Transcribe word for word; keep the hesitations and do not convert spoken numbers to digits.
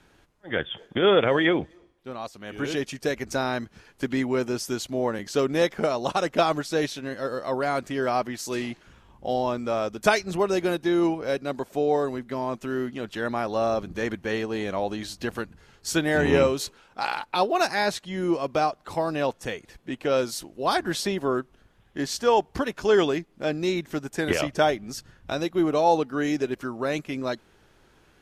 Guys, good. How are you? Doing awesome, man. Good. Appreciate you taking time to be with us this morning. So, Nick, a lot of conversation around here, obviously, on uh, the Titans. What are they going to do at number four? And we've gone through, you know, Jeremiah Love and David Bailey and all these different scenarios. Mm-hmm. I, I want to ask you about Carnell Tate, because wide receiver is still pretty clearly a need for the Tennessee yeah. Titans. I think we would all agree that if you're ranking like